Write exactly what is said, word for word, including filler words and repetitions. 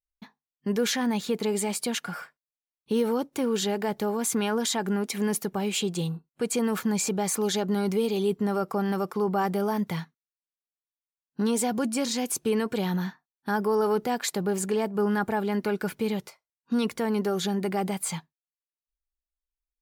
душа на хитрых застежках. И вот ты уже готова смело шагнуть в наступающий день, потянув на себя служебную дверь элитного конного клуба «Аделанта». Не забудь держать спину прямо, а голову так, чтобы взгляд был направлен только вперед. Никто не должен догадаться.